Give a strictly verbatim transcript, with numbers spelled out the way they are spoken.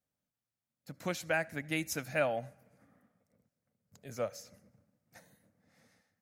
to push back the gates of hell is us.